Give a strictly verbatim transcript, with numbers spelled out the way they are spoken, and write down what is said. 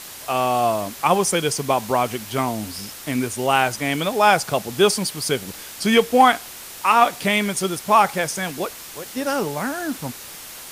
Uh, I would say this about Broderick Jones in this last game, in the last couple, this one specifically. To your point, I came into this podcast saying, what what did I learn from